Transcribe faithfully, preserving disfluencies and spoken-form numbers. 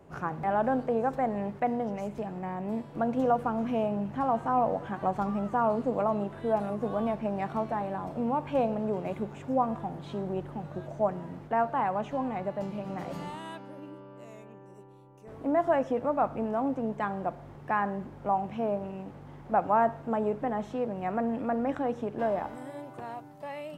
ค่ะแล้วดนตรีก็เป็นเป็นหนึ่งในเสียงนั้นบางทีเราฟังเพลงถ้าเราเศร้าเราอกหักเราฟังเพลงเศร้ารู้สึกว่าเรามีเพื่อนรู้สึกว่าเนี่ยเพลงนี้เข้าใจเราอิมว่าเพลงมันอยู่ในทุกช่วงของชีวิตของทุกคนแล้วแต่ว่าช่วงไหนจะเป็นเพลงไหนอิมไม่เคยคิดว่าแบบอิมต้องจริงจังกับการร้องเพลงแบบว่ามายึดเป็นอาชีพอย่างเงี้ยมันมันไม่เคยคิดเลยอะ